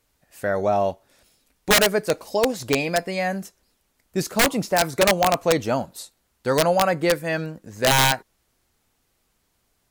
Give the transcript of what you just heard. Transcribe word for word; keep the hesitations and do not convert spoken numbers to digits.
farewell. But if it's a close game at the end, this coaching staff is going to want to play Jones. They're going to want to give him that